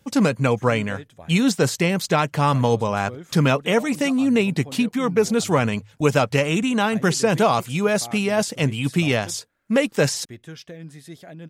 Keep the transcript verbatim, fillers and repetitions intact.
Ultimate no-brainer. Use the Stamps dot com mobile app to mail everything you need to keep your business running with up to eighty-nine percent off U S P S and U P S. Make the... Bitte stellen Sie sich einen